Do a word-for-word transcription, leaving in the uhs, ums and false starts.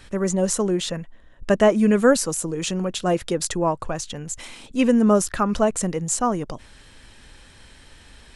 There is no solution, but that universal solution which life gives to all questions, even the most complex and insoluble.